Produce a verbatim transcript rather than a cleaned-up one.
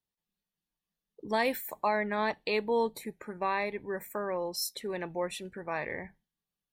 Life are not able to provide referrals to an abortion provider.